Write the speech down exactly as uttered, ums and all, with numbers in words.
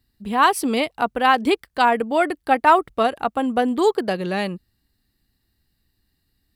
भ्यासमे अपराधिक cardboard cutout पर अपन बन्दूक दगलनि।